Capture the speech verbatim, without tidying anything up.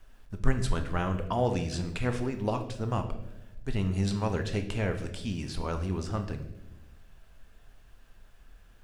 The prince went round all these and carefully locked them up, bidding his mother take care of the keys while he was hunting.